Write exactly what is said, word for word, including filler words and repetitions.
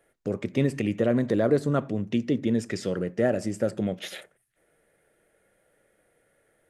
porque tienes que literalmente le abres una puntita y tienes que sorbetear, así estás como...